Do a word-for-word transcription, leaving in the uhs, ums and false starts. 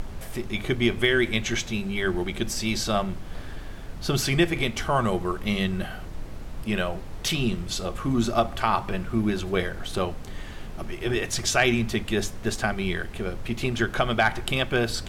it could be a very interesting year where we could see some some significant turnover in, you know, teams of who's up top and who is where. So it's exciting to get this time of year. Teams are coming back to campus.